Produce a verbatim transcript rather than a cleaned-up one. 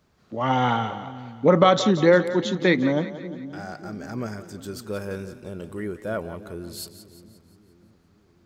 Wow. What about you, Derek? What you think, man? I, I'm, I'm gonna have to just go ahead and, and agree with that one because